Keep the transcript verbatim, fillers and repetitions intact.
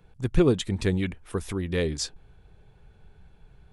The pillage continued for three days.